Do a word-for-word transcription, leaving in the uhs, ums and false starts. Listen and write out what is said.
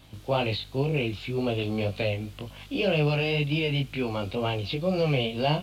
il quale scorre il fiume del mio tempo. Io le vorrei dire di più, Mantovani. Secondo me la